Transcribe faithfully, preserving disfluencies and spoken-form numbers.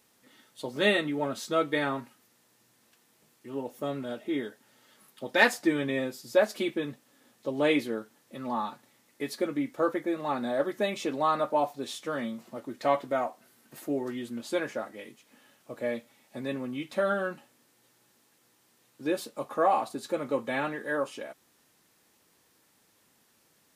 So then you want to snug down your little thumb nut here. What that's doing is, is that's keeping the laser in line. It's going to be perfectly in line. Now everything should line up off of this string, like we've talked about before. We're using the center shot gauge. Okay, and then when you turn this across, it's going to go down your arrow shaft.